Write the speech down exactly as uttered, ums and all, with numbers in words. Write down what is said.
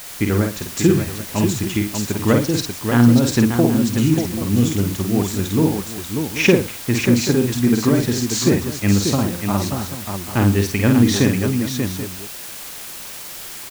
be directed to it constitutes the greatest and most important duty of a Muslim towards his Lord. Shirk is considered to be the greatest sin in the sight of Allah, and is the only sin